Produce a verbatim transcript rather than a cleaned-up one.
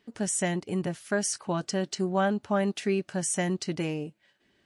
percent in the first quarter to one point three percent today.